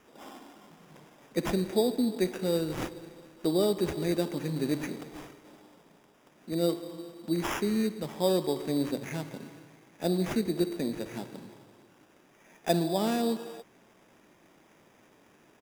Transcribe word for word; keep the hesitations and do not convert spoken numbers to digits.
It's important because the world is made up of individuals. You know, we see the horrible things that happen, and we see the good things that happen. And while